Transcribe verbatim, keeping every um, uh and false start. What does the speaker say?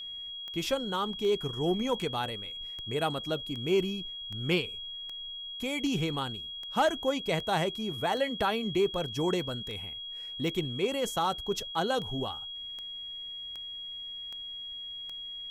किशन नाम के एक रोमियो के बारे में, मेरा मतलब कि मेरी मे। केडी हेमानी, हर कोई कहता है कि वैलेंटाइन डे पर जोड़े बनते हैं, लेकिन मेरे साथ कुछ अलग हुआ।